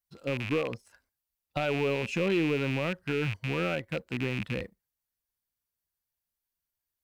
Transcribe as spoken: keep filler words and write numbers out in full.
of growth. I will show you with a marker where I cut the green tape.